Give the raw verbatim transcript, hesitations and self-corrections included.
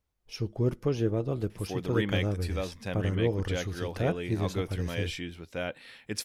Su cuerpo es llevado al depósito de cadáveres para luego resucitar y desaparecer.